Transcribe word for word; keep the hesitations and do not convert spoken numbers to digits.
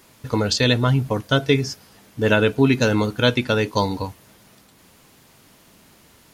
comerciales más importantes de la República Democrática del Congo.